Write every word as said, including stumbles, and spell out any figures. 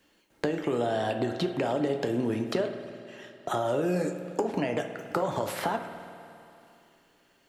Tức là được giúp đỡ để tự nguyện chết. Ở Úc này đó có hợp pháp